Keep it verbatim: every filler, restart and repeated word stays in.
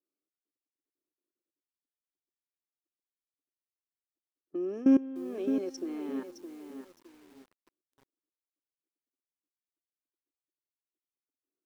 うーん、いいですね。